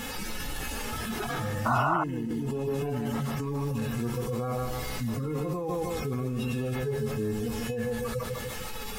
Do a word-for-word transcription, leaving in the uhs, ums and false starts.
ああ、なるほど、ということが、どれほど、